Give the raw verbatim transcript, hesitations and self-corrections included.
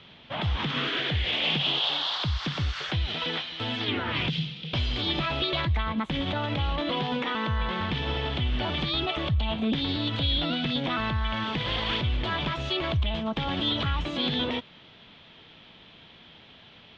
きらびやかなストロボがときめく エルイーディー が私の手を取り走る